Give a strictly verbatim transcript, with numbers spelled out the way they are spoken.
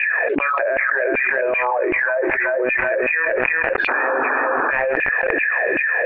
Mark accurately know exactly when that hit.